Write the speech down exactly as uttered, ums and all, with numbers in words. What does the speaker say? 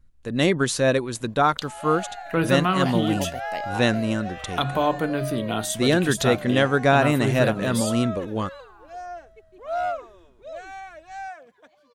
The neighbor said it was the doctor first, then Emmeline, then the undertaker. The undertaker never got in ahead of Emmeline but once.